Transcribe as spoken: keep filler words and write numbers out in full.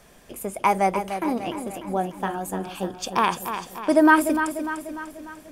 as ever, the Canon X S one thousand H S with a massive